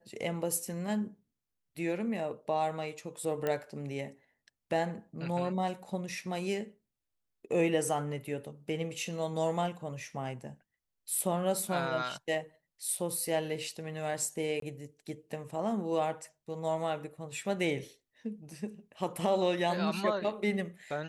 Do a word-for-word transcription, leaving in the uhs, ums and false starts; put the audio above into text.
En basitinden diyorum ya, bağırmayı çok zor bıraktım diye. Ben Hı hı. normal konuşmayı öyle zannediyordum. Benim için o normal konuşmaydı. Sonra sonra Aa, işte sosyalleştim, üniversiteye gidip gittim falan. Bu artık bu normal bir konuşma değil. Hatalı, e yanlış ama yapan benim. ben